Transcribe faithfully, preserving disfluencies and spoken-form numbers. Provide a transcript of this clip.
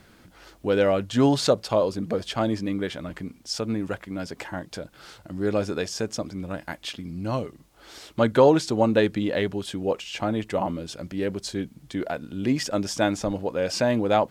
where there are dual subtitles in both Chinese and English, and I can suddenly recognize a character and realize that they said something that I actually know. My goal is to one day be able to watch Chinese dramas and be able to do at least understand some of what they are saying without